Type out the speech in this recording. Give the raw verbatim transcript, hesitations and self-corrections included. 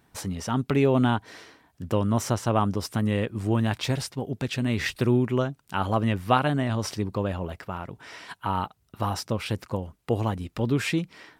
z amplióna, do nosa sa vám dostane vôňa čerstvo upečenej štrúdle a hlavne vareného slivkového lekváru. A vás to všetko pohľadí po duši,